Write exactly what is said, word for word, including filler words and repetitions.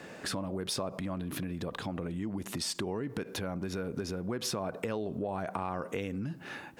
on our website beyond infinity dot com dot a u with this story, but um, there's a there's a website L Y R N